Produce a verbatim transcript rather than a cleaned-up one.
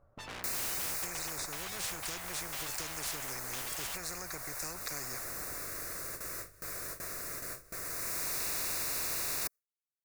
És la segona ciutat més important de Sardenya, després de la capital, Càller.